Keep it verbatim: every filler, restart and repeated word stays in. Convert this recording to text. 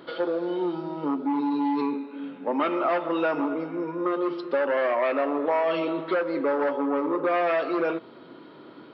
مبين ومن أظلم ممن افترى على الله الكذب وهو يدعى إلى